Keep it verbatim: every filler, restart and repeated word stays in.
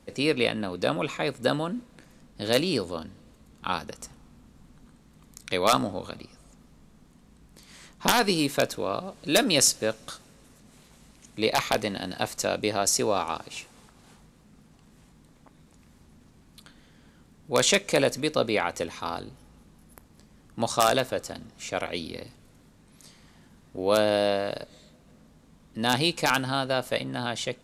كثير لأنه دم الحيض دم غليظ عادة، قوامه غليظ. هذه فتوى لم يسبق لأحد أن أفتى بها سوى عائشة، وشكلت بطبيعة الحال مخالفة شرعية، وناهيك عن هذا فإنها شك